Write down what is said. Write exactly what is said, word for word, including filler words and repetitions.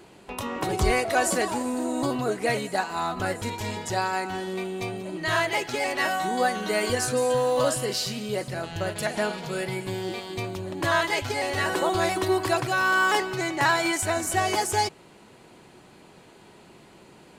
Muje kasa du mu gaida Ahmad Tijani, na nake nan wanda ya so sa shi ya tabbata dan birni. Na nake nan komai kuka gani na yi sansa ya sai